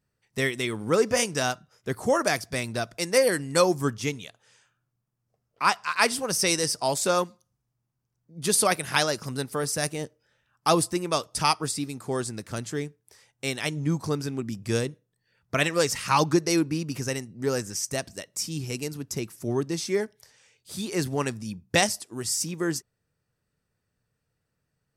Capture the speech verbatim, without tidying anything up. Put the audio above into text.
They're, they're really banged up. Their quarterback's banged up, and they are no Virginia. I, I just want to say this also, just so I can highlight Clemson for a second. I was thinking about top receiving cores in the country, and I knew Clemson would be good, but I didn't realize how good they would be because I didn't realize the steps that T. Higgins would take forward this year. He is one of the best receivers